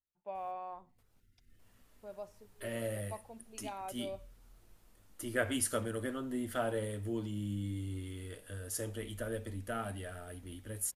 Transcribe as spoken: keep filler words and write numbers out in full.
un po', come posso dire, un po' Eh, ti, ti- complicato. ti capisco, a meno che non devi fare voli eh, sempre Italia per Italia, i, i prezzi